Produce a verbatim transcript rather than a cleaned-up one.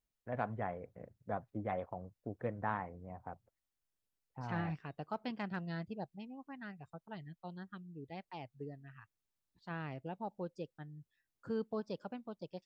ระดับใหญ่เอ่อแบบใหญ่ๆของ Google ได้อย่างเงี้ยครับใช่ใช่ค่ะแต่ก็เป็นการทำงานที่แบบไม่ไม่ค่อยนานกับเขาเท่าไหร่นะตอนนั้นทำอยู่ได้แปดเดือนนะคะใช่แล้วพอโปรเจกต์มันคือโปรเจกต์เขาเป็นโปรเจกต์